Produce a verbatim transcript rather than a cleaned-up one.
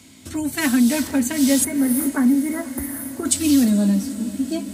Proof है hundred percent, जैसे मर्जी पानी गिरा कुछ भी नहीं होने वाला इसको, ठीक है।